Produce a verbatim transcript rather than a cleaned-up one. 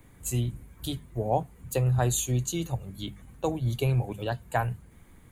字，結果淨係樹枝同葉都已經冇咗一根